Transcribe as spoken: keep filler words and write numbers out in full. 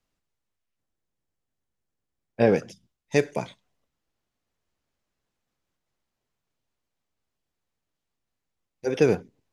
Evet. Hep var. Tabii tabii.